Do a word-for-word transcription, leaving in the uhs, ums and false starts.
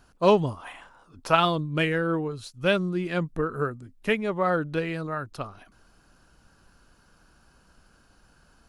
Oh my, the town mayor was then the emperor, the king of our day and our time.